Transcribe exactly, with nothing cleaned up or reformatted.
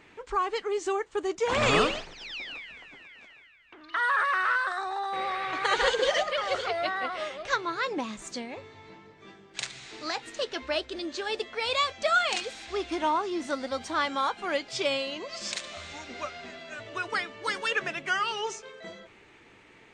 Private resort for the day. Huh? Come on, Master. Let's take a break and enjoy the great outdoors. We could all use a little time off for a change. Wait, wait, wait, wait a minute, girls.